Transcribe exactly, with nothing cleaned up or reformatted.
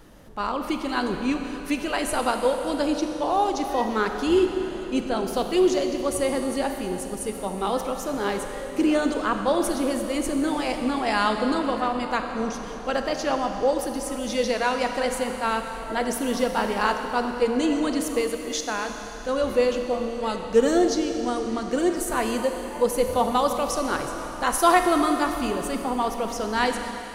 Paulo, fique lá no Rio, fique lá em Salvador, quando a gente pode formar aqui, então só tem um jeito de você reduzir a fila, se você formar os profissionais, criando a bolsa de residência não é, não é alta, não vai aumentar custo, pode até tirar uma bolsa de cirurgia geral e acrescentar na de cirurgia bariátrica para não ter nenhuma despesa para o Estado. Então eu vejo como uma grande, uma, uma grande saída você formar os profissionais. Está só reclamando da fila, sem formar os profissionais,